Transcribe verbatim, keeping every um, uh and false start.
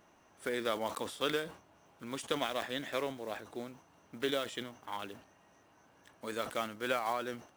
فإذا ماكو صلة المجتمع راح ينحرم وراح يكون بلا شنو عالم، وإذا كان بلا عالم